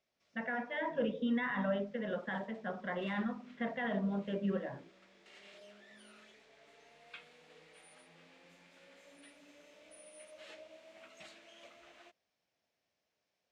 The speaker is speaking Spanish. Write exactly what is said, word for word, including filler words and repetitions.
La cabecera se origina al oeste de los Alpes australianos, cerca del monte Buller.